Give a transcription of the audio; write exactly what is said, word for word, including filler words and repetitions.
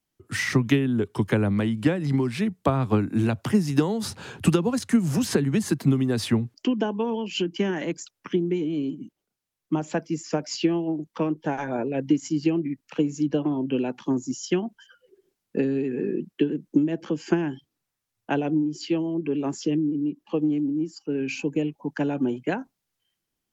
Shogel Kokala Maïga, limogé par la présidence. Tout d'abord, est-ce que vous saluez cette nomination ? Tout d'abord, je tiens à exprimer ma satisfaction quant à la décision du président de la transition euh, de mettre fin à la mission de l'ancien Premier ministre Shogel Kokala Maïga.